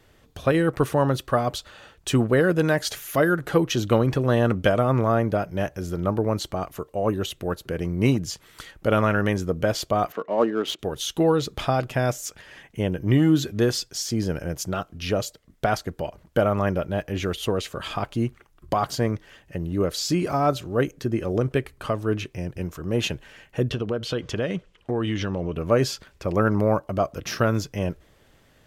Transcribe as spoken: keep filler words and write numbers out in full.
player performance props to where the next fired coach is going to land, bet online dot net is the number one spot for all your sports betting needs. BetOnline remains the best spot for all your sports scores, podcasts, and news this season. And it's not just basketball. bet online dot net is your source for hockey, boxing, and U F C odds, right to the Olympic coverage and information. Head to the website today or use your mobile device to learn more about the trends and